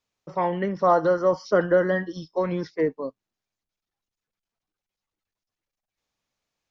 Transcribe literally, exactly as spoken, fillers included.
The founding fathers of Sunderland Echo newspaper.